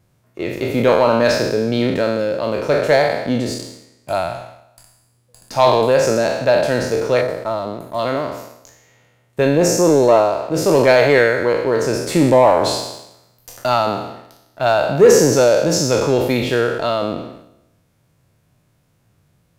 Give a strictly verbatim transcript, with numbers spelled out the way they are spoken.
if, if you don't want to mess with the mute on the on the click track, you just uh, toggle this, and that that turns the click um, on and off. Then this little uh, this little guy here, where, where it says two bars, um, uh, this is a this is a cool feature. Um,